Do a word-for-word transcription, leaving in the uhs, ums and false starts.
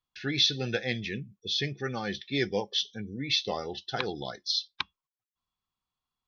three-cylinder engine, a synchronized gearbox and restyled tail lights.